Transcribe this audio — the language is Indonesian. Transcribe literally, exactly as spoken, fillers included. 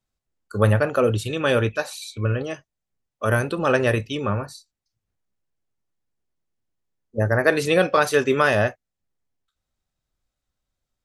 Kebanyakan kalau di sini mayoritas sebenarnya orang itu malah nyari timah, Mas. Ya, karena kan di sini kan penghasil timah ya.